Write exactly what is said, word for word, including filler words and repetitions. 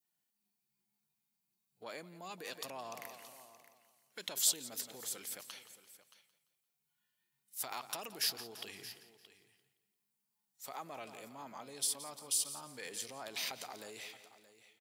وإما بإقرار بتفصيل مذكور في الفقه، فأقر بشروطه، فأمر الإمام عليه الصلاة والسلام بإجراء الحد عليه